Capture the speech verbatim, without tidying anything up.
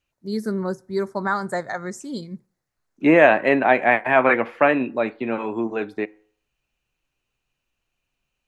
These are the most beautiful mountains I've ever seen. Yeah, and I, I have like a friend like, you know, who lives there.